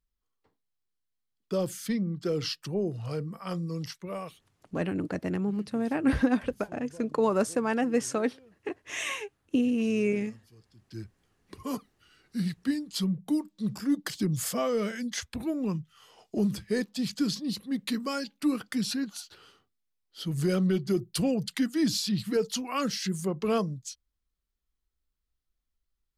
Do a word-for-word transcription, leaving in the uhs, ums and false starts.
Da fing der Strohhalm an und sprach: Bueno, nunca tenemos mucho verano, la verdad. Son como dos semanas de sol. Y ich bin zum guten Glück dem Feuer entsprungen, und hätte ich das nicht mit Gewalt durchgesetzt, so wäre mir der Tod gewiss, ich wäre zu Asche verbrannt.